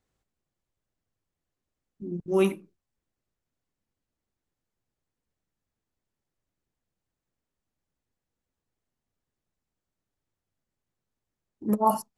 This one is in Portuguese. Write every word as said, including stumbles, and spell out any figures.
Muito. Nossa.